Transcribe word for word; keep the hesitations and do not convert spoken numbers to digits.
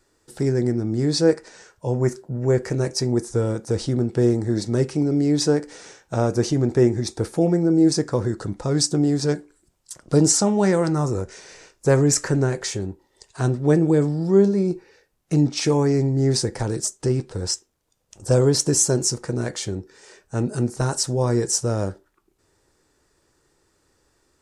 feeling in the music, or with we're connecting with the, the human being who's making the music, uh, the human being who's performing the music or who composed the music. But in some way or another, there is connection. And when we're really enjoying music at its deepest, there is this sense of connection. And, and that's why it's there.